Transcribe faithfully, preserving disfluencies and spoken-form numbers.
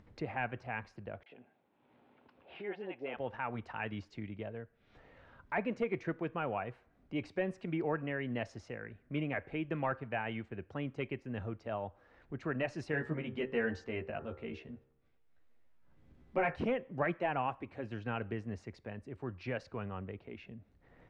to have a tax deduction. Here's an example of how we tie these two together. I can take a trip with my wife. The expense can be ordinary necessary, meaning I paid the market value for the plane tickets and the hotel, which were necessary for me to get there and stay at that location. But I can't write that off because there's not a business expense if we're just going on vacation.